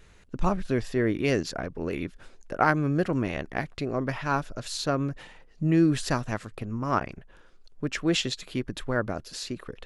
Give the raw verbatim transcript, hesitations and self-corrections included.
The popular theory is, I believe, that I'm a middleman acting on behalf of some new South African mine, which wishes to keep its whereabouts a secret.